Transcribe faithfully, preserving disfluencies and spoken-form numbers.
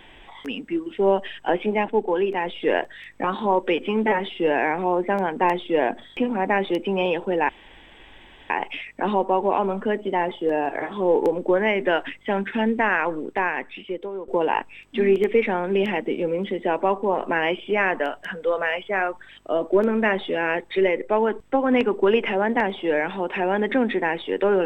比如说呃新加坡国立大学，然后北京大学，然后香港大学，清华大学今年也会来。然后包括澳门科技大学，然后我们国内的像川大、武大这些都有过来，就是一些非常厉害的有名学校，包括马来西亚的很多马来西亚呃国能大学啊之类的，包括包括那个国立台湾大学，然后台湾的政治大学都有